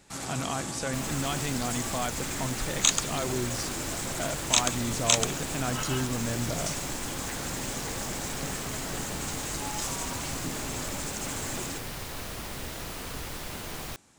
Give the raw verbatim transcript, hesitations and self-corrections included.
And I, so in nineteen ninety-five, the context, I was uh, five years old, and I do remember